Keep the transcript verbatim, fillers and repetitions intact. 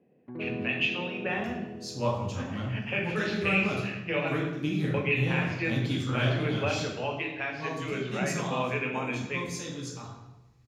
conventionally bad. Welcome, gentlemen. And well, first base, you know, great to be here. Ball getting yeah, past him. Thank you for uh, to his left, the ball getting past him to his right, the ball hit him on his face.